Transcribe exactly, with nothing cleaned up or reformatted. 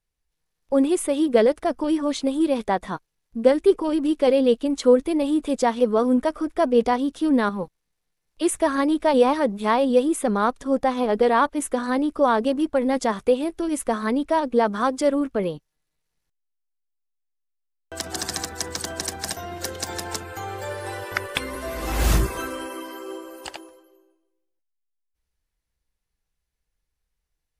उन्हें सही गलत का कोई होश नहीं रहता था। गलती कोई भी करे लेकिन छोड़ते नहीं थे, चाहे वह उनका खुद का बेटा ही क्यों ना हो। इस कहानी का यह अध्याय यही समाप्त होता है। अगर आप इस कहानी को आगे भी पढ़ना चाहते हैं तो इस कहानी का अगला भाग जरूर पढ़ें।